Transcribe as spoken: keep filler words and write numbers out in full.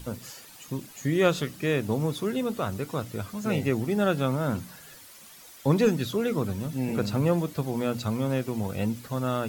그러니까 주 주의하실 게 너무 쏠리면 또 안 될 것 같아요. 항상 네. 이게 우리나라 장은 언제든지 쏠리거든요. 그러니까 음. 작년부터 보면 작년에도 뭐 엔터나